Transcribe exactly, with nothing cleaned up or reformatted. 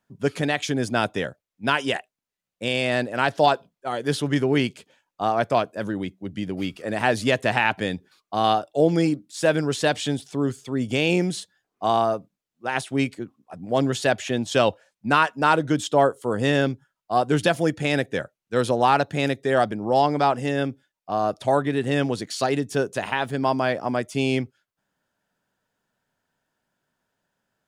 the connection is not there. Not yet. And and I thought, all right, this will be the week. Uh, I thought every week would be the week, and it has yet to happen. Uh, only seven receptions through three games. Uh, last week, one reception. So not, not a good start for him. Uh, there's definitely panic there. There's a lot of panic there. I've been wrong about him. Uh, targeted him, was excited to, to have him on my, on my team.